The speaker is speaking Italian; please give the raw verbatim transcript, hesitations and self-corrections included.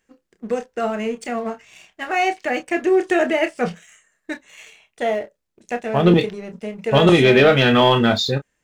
bottone, diciamo, ma la maestra è caduto adesso. Cioè, è stata Quando mi, veramente divertente la quando mi vedeva scena. mia nonna, se-